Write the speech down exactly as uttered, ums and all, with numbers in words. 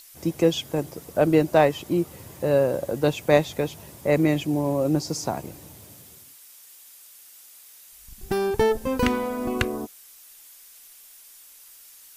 portanto, ambientais e uh, das pescas é mesmo necessária.